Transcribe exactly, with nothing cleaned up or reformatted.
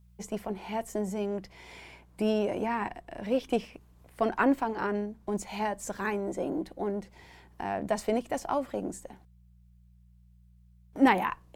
die von Herzen singt, die ja richtig von Anfang an uns Herz rein singt. Und äh, das finde ich das Aufregendste. Naja,